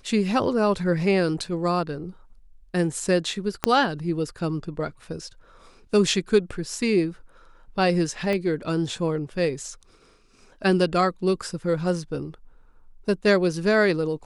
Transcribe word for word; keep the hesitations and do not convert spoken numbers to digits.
She held out her hand to Rawdon and said she was glad he was come to breakfast, though she could perceive by his haggard, unshorn face and the dark looks of her husband that there was very little